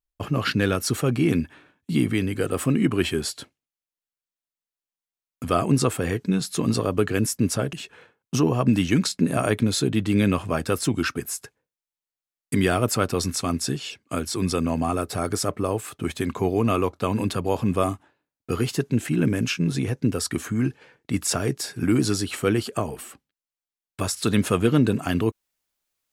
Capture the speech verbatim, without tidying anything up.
auch noch schneller zu vergehen, je weniger davon übrig ist. War unser Verhältnis zu unserer begrenzten Zeit, so haben die jüngsten Ereignisse die Dinge noch weiter zugespitzt. Im Jahre zweitausendzwanzig, als unser normaler Tagesablauf durch den Corona-Lockdown unterbrochen war, berichteten viele Menschen, sie hätten das Gefühl, die Zeit löse sich völlig auf. Was zu dem verwirrenden Eindruck